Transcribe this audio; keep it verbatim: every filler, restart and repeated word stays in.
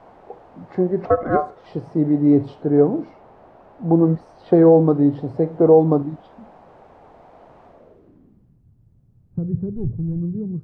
Çünkü çok az kişi C B D yetiştiriyormuş. Bunun şey olmadığı için, sektör olmadığı için. Tabii tabii kullanılıyormuş.